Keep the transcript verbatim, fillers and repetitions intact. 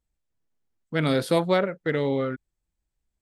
Bueno, de software, pero